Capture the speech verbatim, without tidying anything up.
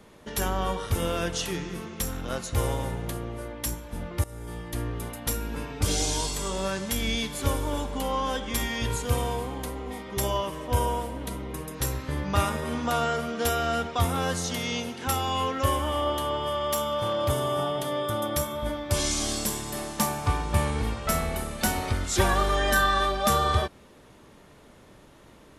到何去何从？我和你走过雨，走过风，慢慢地把心靠拢。就让我